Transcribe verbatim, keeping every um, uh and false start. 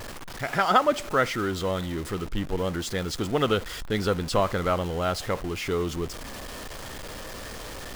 How, how much pressure is on you for the people to understand this? Because one of the things I've been talking about on the last couple of shows with